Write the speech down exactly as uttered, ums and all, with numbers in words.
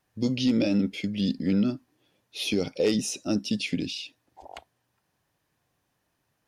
Boogeyman publie une ' sur Ace intitulée '.